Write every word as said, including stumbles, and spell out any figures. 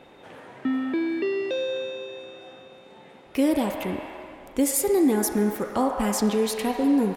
Good afternoon. This is an announcement for all passengers traveling on